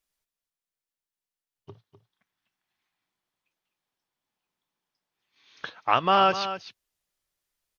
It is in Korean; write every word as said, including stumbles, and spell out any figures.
아마